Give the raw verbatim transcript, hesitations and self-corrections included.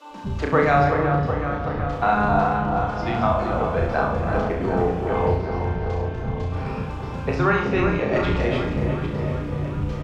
To bring out, bring out, bring out, bring out. Ah, so you can't be a little bit down and look at your, your whole. Is there anything in education?